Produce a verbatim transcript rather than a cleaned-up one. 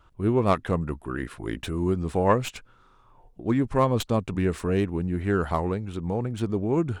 We will not come to grief, we two, in the forest. Will you promise not to be afraid when you hear howlings and moanings in the wood?"